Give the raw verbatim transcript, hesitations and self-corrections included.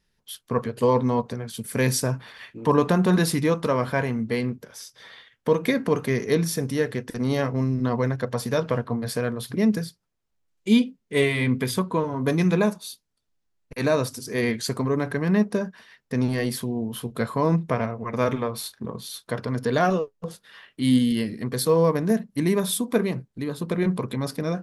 su propio torno, tener su fresa. Por lo tanto, él decidió trabajar en ventas. ¿Por qué? Porque él sentía que tenía una buena capacidad para convencer a los clientes y eh, empezó con, vendiendo helados. Helados, eh, se compró una camioneta, tenía ahí su, su cajón para guardar los, los cartones de helados y eh, empezó a vender y le iba súper bien, le iba súper bien porque más que nada